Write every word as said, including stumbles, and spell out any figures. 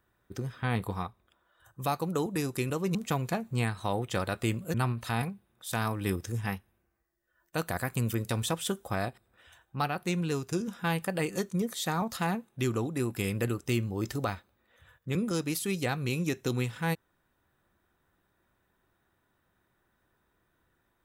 thứ hai của họ. Và cũng đủ điều kiện đối với những trong các nhà hỗ trợ đã tiêm ít năm tháng sau liều thứ hai. Tất cả các nhân viên chăm sóc sức khỏe mà đã tiêm liều thứ hai cách đây ít nhất sáu tháng đều đủ điều kiện để được tiêm mũi thứ ba. Những người bị suy giảm miễn dịch từ mười hai